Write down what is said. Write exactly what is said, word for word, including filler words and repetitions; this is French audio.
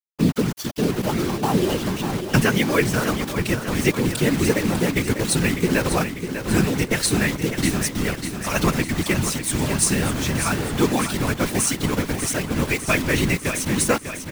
Un dernier mot, Elsa, un dernier mot, Elsa. Dans les échos week-end, vous avez demandé à quelques personnalités de la droite le nom des personnalités qui vous inspirent. Dans la droite républicaine, c'est souvent on le sait, en général, De Gaulle qui n'aurait pas fait ci, qui n'aurait pas fait ça, qui n'aurait pas imaginé faire ci ou ça.